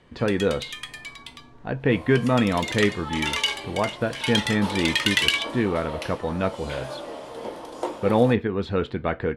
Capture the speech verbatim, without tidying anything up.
I'll tell you this, I'd pay good money on pay-per-view to watch that chimpanzee beat the stew out of a couple of knuckleheads, but only if it was hosted by Coach